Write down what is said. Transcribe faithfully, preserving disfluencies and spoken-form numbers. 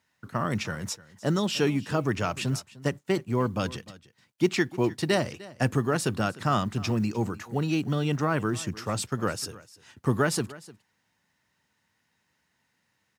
for car insurance, and they'll show you coverage options that fit your budget. Get your quote today at Progressive dot com to join the over twenty-eight million drivers who trust Progressive. Progressive.